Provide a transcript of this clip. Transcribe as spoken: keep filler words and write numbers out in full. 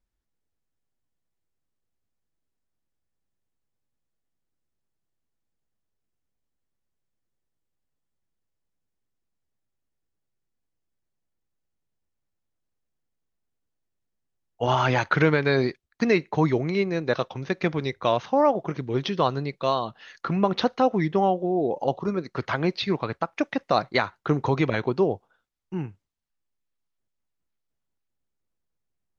와, 야, 그러면은, 근데 거기 용인은 내가 검색해보니까 서울하고 그렇게 멀지도 않으니까 금방 차 타고 이동하고, 어, 그러면 그 당일치기로 가기 딱 좋겠다. 야, 그럼 거기 말고도, 음,